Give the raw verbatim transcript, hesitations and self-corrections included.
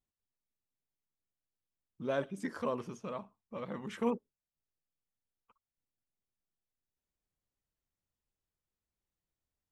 لا الفسيخ خالص الصراحه ما بحبوش خالص.